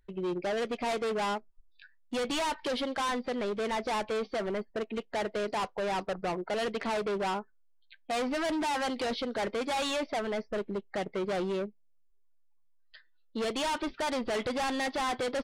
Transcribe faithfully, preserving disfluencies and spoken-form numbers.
Green colour दिखाई देगा। यदि आप क्वेश्चन का आंसर नहीं देना चाहते, सेवन एस पर क्लिक करते हैं तो आपको यहाँ पर ब्राउन कलर दिखाई देगा। ऐसे वन बाय वन क्वेश्चन करते जाइए, सेवन एस पर क्लिक करते जाइए। यदि आप इसका रिजल्ट जानना चाहते हैं तो